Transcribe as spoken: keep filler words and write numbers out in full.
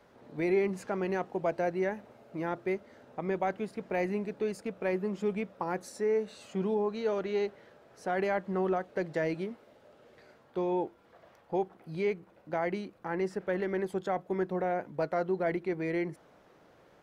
Variants का मैंने आपको बता दिया है यहाँ पे। अब मैं बात करूँ इसकी प्राइसिंग की, तो इसकी प्राइसिंग शुरू होगी पाँच से शुरू होगी और ये साढ़े आठ नौ लाख तक जाएगी। तो होप ये गाड़ी आने से पहले मैंने सोचा आपको मैं थोड़ा बता दूं गाड़ी के वेरिएंट्स।